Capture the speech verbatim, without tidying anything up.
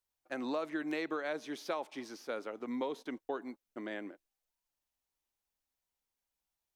and love your neighbor as yourself, Jesus says, are the most important commandments.